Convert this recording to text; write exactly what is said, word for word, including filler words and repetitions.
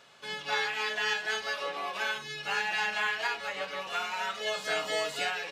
Para la lámpara uno va, para la lámpara y otro vamos a josear.